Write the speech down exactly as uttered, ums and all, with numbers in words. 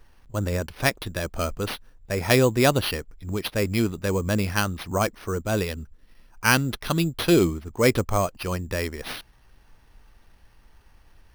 When they had effected their purpose, they hailed the other ship, in which they knew that there were many hands ripe for rebellion, and, coming to, the greater part joined Davis.